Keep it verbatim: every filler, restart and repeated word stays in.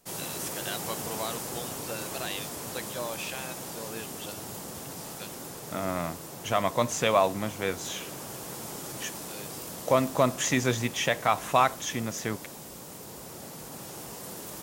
Se calhar para provar o ponto. Espera aí, ponto aqui ao chat, ele diz-me já. Ah, já me aconteceu algumas vezes. Quando, quando precisas de checar factos e não sei o que.